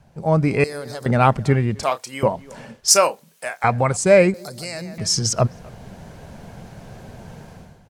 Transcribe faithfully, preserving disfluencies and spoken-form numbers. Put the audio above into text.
on the air and having an opportunity to talk to you all. So I want to say, again, this is a